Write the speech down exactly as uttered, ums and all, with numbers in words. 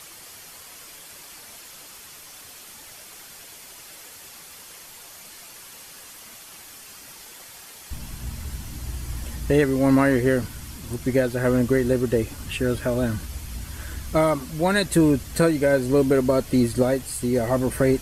Hey everyone, Mario here. Hope you guys are having a great Labor Day. Sure as hell am. Um, wanted to tell you guys a little bit about these lights, the uh, Harbor Freight